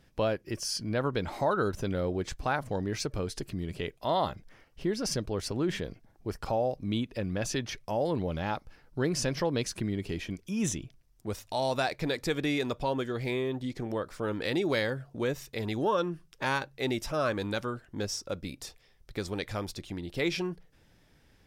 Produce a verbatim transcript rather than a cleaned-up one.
but it's never been harder to know which platform you're supposed to communicate on. Here's a simpler solution. With Call, Meet, and Message all in one app, RingCentral makes communication easy. With all that connectivity in the palm of your hand, you can work from anywhere with anyone at any time and never miss a beat. Because when it comes to communication,